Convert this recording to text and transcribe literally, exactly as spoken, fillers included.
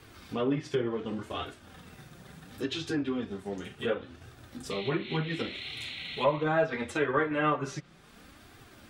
My least favorite was number five. It just didn't do anything for me. Yep. So what do you, what do you think? Well, guys, I can tell you right now, this is